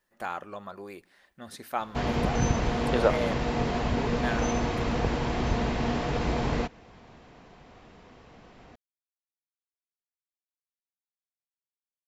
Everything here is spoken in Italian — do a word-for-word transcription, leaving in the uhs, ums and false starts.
manetarlo, ma lui non si fa manetare. Esatto. È una...